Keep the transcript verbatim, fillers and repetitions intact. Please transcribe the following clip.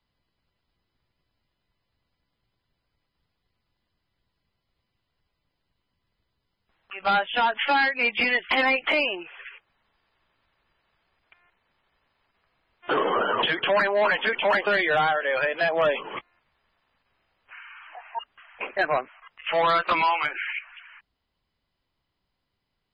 By shots fired, gauge unit ten eighteen. two twenty-one and two twenty-three, you're Iredale, heading that way. Have one. Four at the moment.